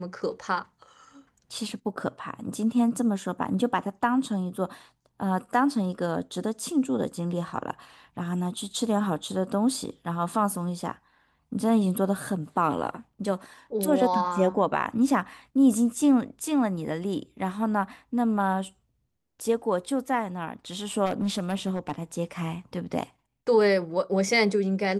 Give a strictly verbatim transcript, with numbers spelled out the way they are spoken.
么可怕。其实不可怕，你今天这么说吧，你就把它当成一座，呃，当成一个值得庆祝的经历好了。然后呢，去吃点好吃的东西，然后放松一下。你真的已经做得很棒了，你就坐着等结哇，果吧。你想，你已经尽尽了你的力，然后呢，那么结果就在那儿，只是说你什么时候把它揭开，对不对？对，我我现在就应该